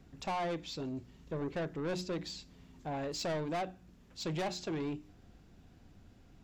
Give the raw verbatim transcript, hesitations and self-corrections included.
types and different characteristics. Uh, so that suggests to me